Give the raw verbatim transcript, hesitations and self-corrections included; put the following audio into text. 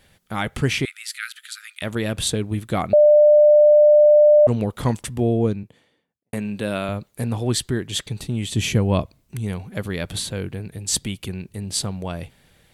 I appreciate these guys because I think every episode we've gotten a little more comfortable, and and uh, and the Holy Spirit just continues to show up, you know, every episode and, and speak in, in some way.